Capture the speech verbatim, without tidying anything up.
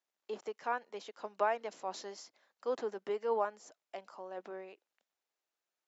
If they can't, they should combine their forces, go to the bigger ones, and collaborate.